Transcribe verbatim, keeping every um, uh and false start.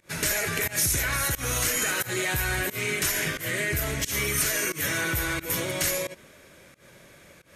perché siamo italiani e non ci fermiamo.